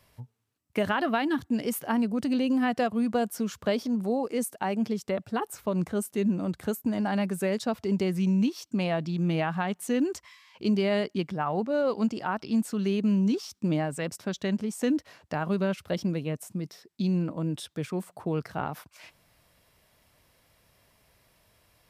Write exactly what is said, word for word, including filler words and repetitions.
Gerade Weihnachten ist eine gute Gelegenheit, darüber zu sprechen, wo ist eigentlich der Platz von Christinnen und Christen in einer Gesellschaft, in der sie nicht mehr die Mehrheit sind, in der ihr Glaube und die Art, ihn zu leben, nicht mehr selbstverständlich sind. Darüber sprechen wir jetzt mit Ihnen und Bischof Kohlgraf.